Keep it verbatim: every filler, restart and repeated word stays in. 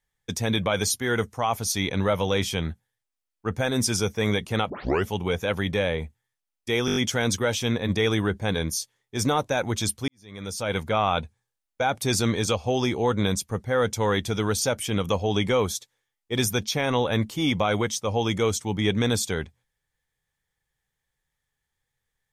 attended by the spirit of prophecy and revelation. Repentance is a thing that cannot be trifled with every day. Daily transgression and daily repentance is not that which is pleasing in the sight of God. Baptism is a holy ordinance preparatory to the reception of the Holy Ghost. It is the channel and key by which the Holy Ghost will be administered.